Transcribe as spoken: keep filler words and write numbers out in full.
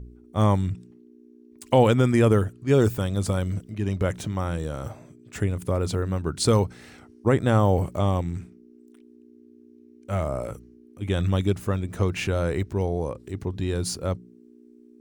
Um, oh, and then the other the other thing, as I'm getting back to my uh, train of thought as I remembered. So right now, um, uh, again, my good friend and coach uh, April uh, April Diaz uh,